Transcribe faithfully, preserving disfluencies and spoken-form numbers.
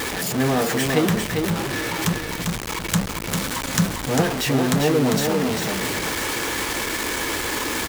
And then when I push P, push P. Alright, two more, two more,